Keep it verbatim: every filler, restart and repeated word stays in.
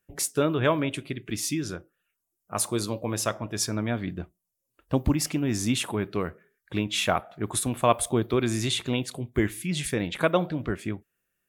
conquistando realmente o que ele precisa, as coisas vão começar a acontecer na minha vida. Então, por isso que não existe corretor cliente chato. Eu costumo falar para os corretores, existe clientes com perfis diferentes. Cada um tem um perfil.